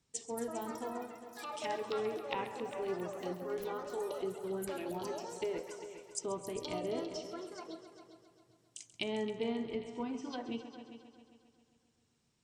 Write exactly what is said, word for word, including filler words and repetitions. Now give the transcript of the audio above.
Horizontal category, active labels, and horizontal is the one that I wanted to fix. So I'll say edit, and then it's going to let me